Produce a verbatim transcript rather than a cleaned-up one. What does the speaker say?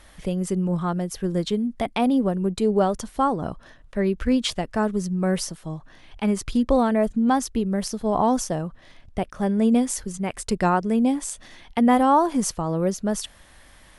things in Muhammad's religion that anyone would do well to follow, for he preached that God was merciful, and his people on earth must be merciful also, that cleanliness was next to godliness, and that all his followers must